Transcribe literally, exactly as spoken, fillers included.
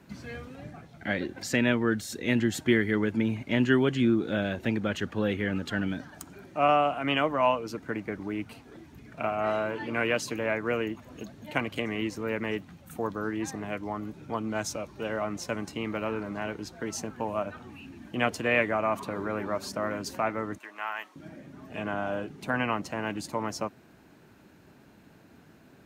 All right, Saint Edward's Andrew Spear here with me. Andrew, what do you uh, think about your play here in the tournament? Uh, I mean, overall, it was a pretty good week. Uh, you know, yesterday I really, it kind of came easily. I made four birdies and I had one one mess up there on seventeen, but other than that, it was pretty simple. Uh, you know, today I got off to a really rough start. I was five over through nine, and uh, turning on ten, I just told myself